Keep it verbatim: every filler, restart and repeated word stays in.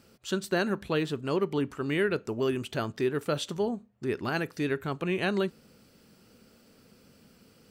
Since then, her plays have notably premiered at the Williamstown Theatre Festival, the Atlantic Theatre Company, and Lincoln.